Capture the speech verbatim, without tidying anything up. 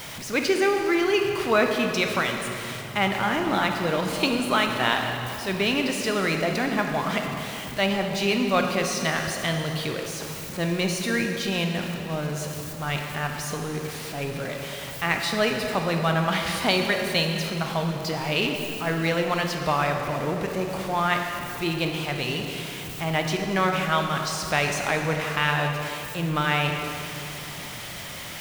which is a really quirky difference. And I like little things like that. So being a distillery, they don't have wine. They have gin, vodka, snaps, and liqueurs. The mystery gin was my absolute favorite. Actually, it was probably one of my favorite things from the whole day. I really wanted to buy a bottle, but they're quite big and heavy, and I didn't know how much space I would have in my